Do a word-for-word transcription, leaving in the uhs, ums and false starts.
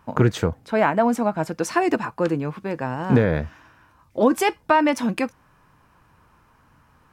그렇죠. 저희 아나운서가 가서 또 사회도 봤거든요, 후배가. 네. 어젯밤에 전격